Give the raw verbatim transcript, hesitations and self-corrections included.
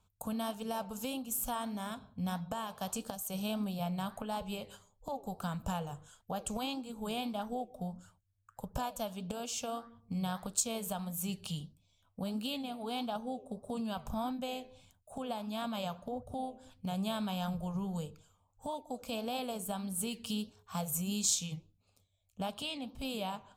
Kuna vilabu vingi sana na baa katika sehemu ya Nakulabye huku Kampala. Watu wengi huenda huku kupata vidosho na kucheza muziki. Wengine huenda huku kunywa pombe, kula nyama ya kuku na nyama ya nguruwe. Huku kelele za muziki haziishi. Lakini pia